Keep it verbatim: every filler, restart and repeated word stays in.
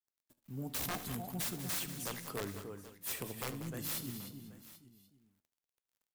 montrant une consommation d'alcool furent bannis des films.